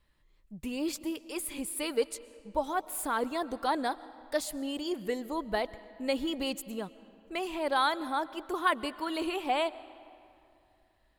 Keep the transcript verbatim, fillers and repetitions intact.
ਦੇਸ਼ ਦੇ ਇਸ ਹਿੱਸੇ ਵਿੱਚ ਬਹੁਤ ਸਾਰੀਆਂ ਦੁਕਾਨਾਂ ਕਸ਼ਮੀਰੀ ਵਿਲਵੋ ਬੈਟ ਨਹੀਂ ਵੇਚਦੀਆਂ। ਮੈਂ ਹੈਰਾਨ ਹਾਂ ਕੀ ਤੁਹਾਡੇ ਕੋਲ ਇਹ ਹੈ।